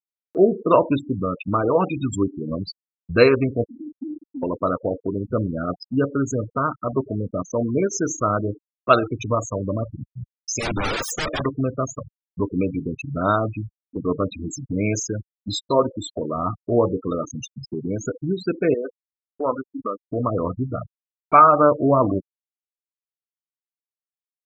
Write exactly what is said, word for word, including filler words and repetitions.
O próprio estudante maior de dezoito anos deve encontrar a escola para a qual forem encaminhados e apresentar a documentação necessária para a efetivação da matrícula, sendo essa a documentação, documento de identidade, comprovante de residência, histórico escolar ou a declaração de transferência e o C P F quando o estudante for maior de idade. Para o aluno